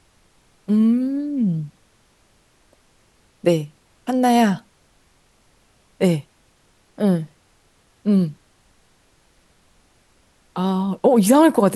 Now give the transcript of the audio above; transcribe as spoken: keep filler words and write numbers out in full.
음, 네. 한나야, 네. 응, 응. 아, 어, 이상할 것 같아.